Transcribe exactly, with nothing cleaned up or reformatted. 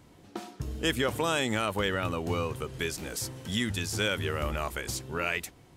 If you're flying halfway around the world for business, you deserve your own office, right?